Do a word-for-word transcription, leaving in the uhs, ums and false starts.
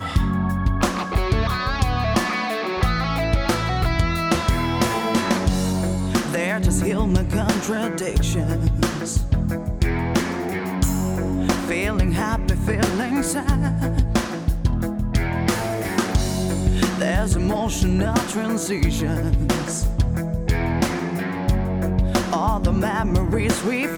They're just human contradictions. Feeling happy, feeling sad. There's emotional transitions. All the memories we've